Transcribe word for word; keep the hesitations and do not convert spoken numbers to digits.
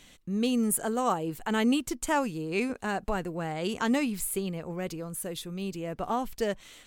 means alive. And I need to tell you, uh, by the way, I know you've seen it already on social media, but after